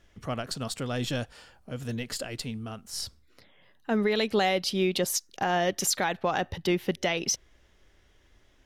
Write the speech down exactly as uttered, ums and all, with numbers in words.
products in Australasia over the next eighteen months. I'm really glad you just uh, described what a P D U F A date